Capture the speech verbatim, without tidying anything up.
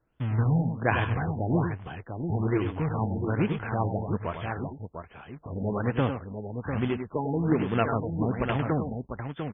No, गाडीमा भएकाले हामीले उसको सामुग्री खराब गर्नु पर्छ ल पर्छ है। म भने त हामीले कौले यो मुनाफा पठाउँछौँ पठाउँछौँ